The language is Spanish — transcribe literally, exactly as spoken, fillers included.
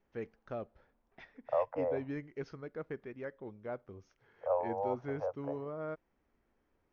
Fact Cup. Ok, Y también es una cafetería con gatos. oh, Entonces tú fíjate. vas